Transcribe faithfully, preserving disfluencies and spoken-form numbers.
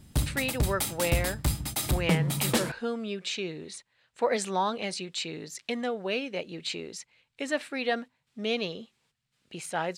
Free to work where, when, and for whom you choose, for as long as you choose, in the way that you choose, is a freedom many, besides